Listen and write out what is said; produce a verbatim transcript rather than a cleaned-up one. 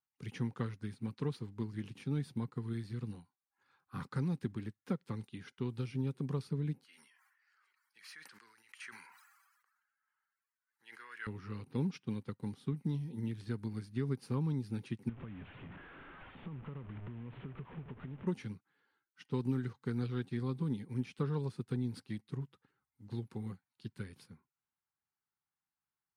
Причем каждый из матросов был величиной с маковое зерно, а канаты были так тонкие, что даже не отбрасывали тени. И все это было ни к чему. Не говоря уже о том, что на таком судне нельзя было сделать самой незначительной поездки. Сам корабль был настолько хрупок и непрочен, что одно легкое нажатие ладони уничтожало сатанинский труд глупого китайца.